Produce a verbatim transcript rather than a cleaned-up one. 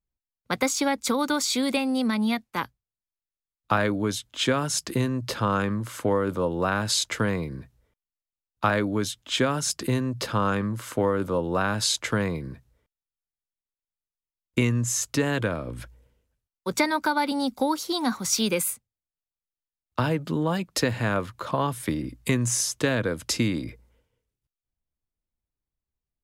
私はちょうど終電に間に合った。I was just in time for the last train. I was just in time for the last train. Instead of お茶の代わりにコーヒーが欲しいです。I'd like to have coffee instead of tea.